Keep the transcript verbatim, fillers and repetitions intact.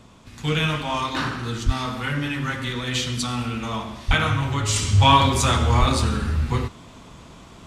put in a bottle. There's not very many regulations on it at all. I don't know which bottles that was or what